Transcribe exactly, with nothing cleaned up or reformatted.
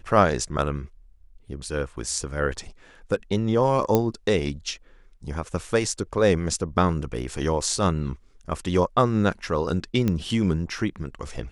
surprised, madam," he observed with severity, "that in your old age you have the face to claim Mister Bounderby for your son, after your unnatural and inhuman treatment of him.